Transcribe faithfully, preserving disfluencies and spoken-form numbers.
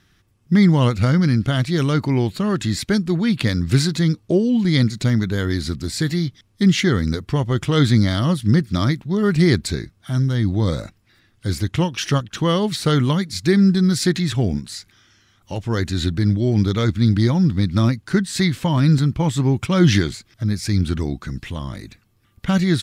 Meanwhile, at home and in Pattaya, local authorities spent the weekend visiting all the entertainment areas of the city, ensuring that proper closing hours, midnight, were adhered to, and they were. As the clock struck twelve, so lights dimmed in the city's haunts. Operators had been warned that opening beyond midnight could see fines and possible closures, and it seems that all complied. Pattaya's